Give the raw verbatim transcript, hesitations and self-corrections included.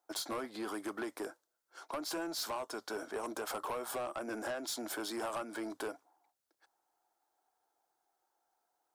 als neugierige Blicke. Constance wartete, während der Verkäufer einen Hanson für sie heranwinkte.